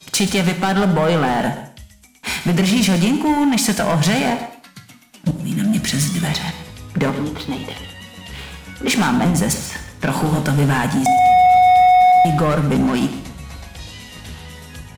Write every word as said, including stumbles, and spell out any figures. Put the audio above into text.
či tě vypadl boiler. Vydržíš hodinku, než se to ohřeje? Mluví na mě přes dveře. Dovnitř nejde. Když mám menzes, trochu ho to vyvádí z gorby mojí.